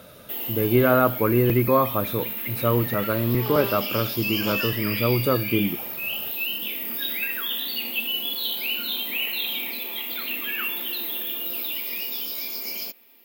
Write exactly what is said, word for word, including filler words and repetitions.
Begirada poliedrikoa jaso, ezagutza akademikoa eta praxitik datozen ezagutzak bildu.